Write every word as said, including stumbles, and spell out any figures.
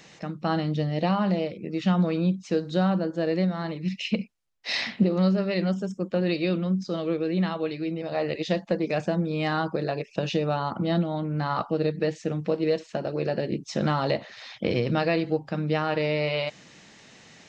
campana in generale, io diciamo inizio già ad alzare le mani perché devono sapere i nostri ascoltatori che io non sono proprio di Napoli, quindi magari la ricetta di casa mia, quella che faceva mia nonna, potrebbe essere un po' diversa da quella tradizionale e magari può cambiare